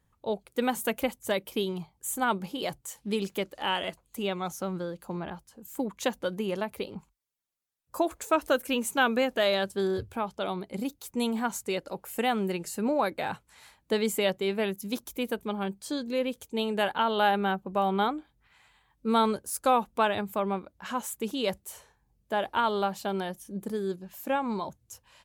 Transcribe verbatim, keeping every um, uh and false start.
Och det mesta kretsar kring snabbhet, vilket är ett tema som vi kommer att fortsätta dela kring. Kortfattat kring snabbhet är att vi pratar om riktning, hastighet och förändringsförmåga. Där vi ser att det är väldigt viktigt att man har en tydlig riktning där alla är med på banan. Man skapar en form av hastighet där alla känner ett driv framåt.